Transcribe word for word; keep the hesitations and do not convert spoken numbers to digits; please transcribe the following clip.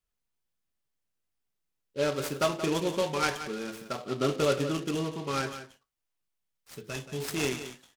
É, você tá no piloto automático, né? Você tá andando pela vida no piloto automático. Você tá inconsciente.